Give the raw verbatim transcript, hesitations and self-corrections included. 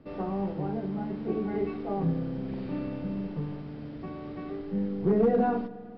Oh, one of my favorite songs. Without